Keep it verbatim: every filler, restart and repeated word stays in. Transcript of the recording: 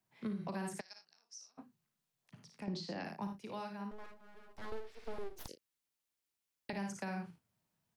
Mm. Och ganska gamla också. Kanske åttio år gamla. Ganska